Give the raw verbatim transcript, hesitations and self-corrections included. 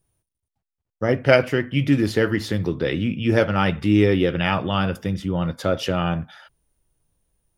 Right, Patrick? You do this every single day. You you have an idea, you have an outline of things you want to touch on.